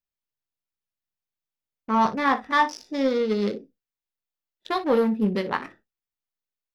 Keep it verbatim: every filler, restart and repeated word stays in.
好，那它是生活用品对吧？